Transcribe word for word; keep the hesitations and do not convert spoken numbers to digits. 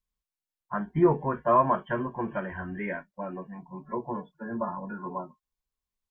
Antíoco estaba marchando contra Alejandría cuando se encontró con los tres embajadores romanos.